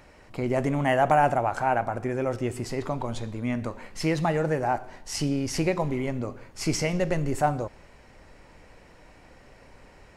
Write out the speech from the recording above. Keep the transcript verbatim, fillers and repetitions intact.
que ya tiene una edad para trabajar a partir de los dieciséis con consentimiento, si es mayor de edad, si sigue conviviendo, si se ha independizando.